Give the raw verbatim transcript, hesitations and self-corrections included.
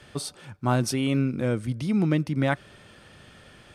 Mal sehen, äh, wie die im Moment die Märkte